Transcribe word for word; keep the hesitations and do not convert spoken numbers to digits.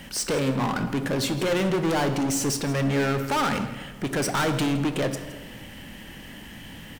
staying on, because you get into the I D system and you're fine, because I D begets